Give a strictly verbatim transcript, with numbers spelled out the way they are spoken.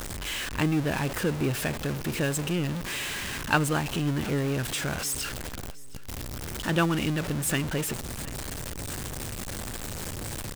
I knew that I could be effective because, again, I was lacking in the area of trust. I don't want to end up in the same place